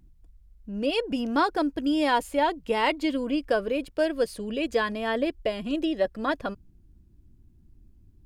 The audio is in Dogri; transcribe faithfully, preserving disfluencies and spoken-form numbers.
में बीमा कंपनियें आसेआ गैर जरूरी कवरेज पर वसूले जाने आह्‌ले पैहें दी रकमा थमां परेशान आं।